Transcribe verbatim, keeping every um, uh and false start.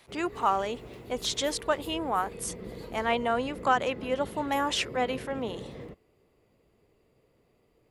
Do, Polly. It's just what he wants, and I know you've got a beautiful mash ready for me.